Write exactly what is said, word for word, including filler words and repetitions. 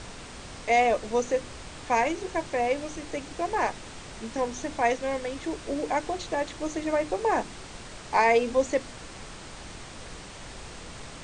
É, você faz o café e você tem que tomar. Então você faz normalmente o, o- a quantidade que você já vai tomar. Aí você